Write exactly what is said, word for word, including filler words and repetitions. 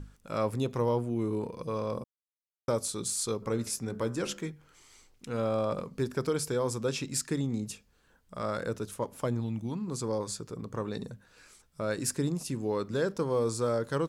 внеправовую ситуацию с правительственной поддержкой, перед которой стояла задача искоренить этот Фалун Гун, называлось это направление, искоренить его. Для этого за короткий